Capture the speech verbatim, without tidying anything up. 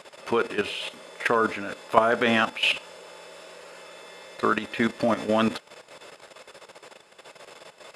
put is charging at five amps, thirty-two point one